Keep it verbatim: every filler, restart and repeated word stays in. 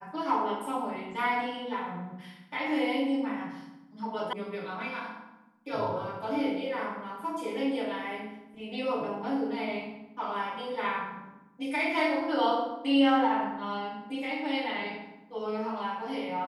Cứ học lập xong rồi ra đi làm cãi thuê ấy. Nhưng mà học lập nhiều việc lắm anh ạ. Kiểu Ồ. ờ, có thể đi làm ờ, pháp chế doanh nghiệp này, review hợp đồng các thứ này, hoặc là đi làm đi cãi thuê cũng được, đi ờ, làm ờ, đi cãi thuê này, rồi hoặc là có thể ờ,